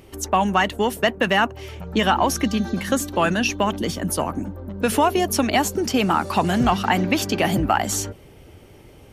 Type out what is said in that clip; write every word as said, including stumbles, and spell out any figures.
Baumweitwurf-Wettbewerb ihre ausgedienten Christbäume sportlich entsorgen. Bevor wir zum ersten Thema kommen, noch ein wichtiger Hinweis.